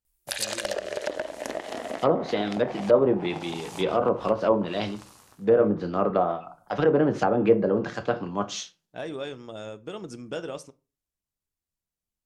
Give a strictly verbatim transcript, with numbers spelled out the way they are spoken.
خلاص يعني بات الدوري بي بي بيقرب خلاص قوي من الاهلي. بيراميدز النهارده على فكره بيراميدز تعبان جدا لو انت خدت بالك من الماتش. ايوه ايوه، ما- بيراميدز من بدري اصلا.